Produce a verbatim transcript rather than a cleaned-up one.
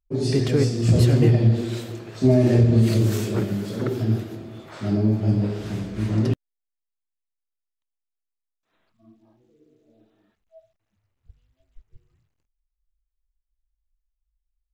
Betul, misalnya.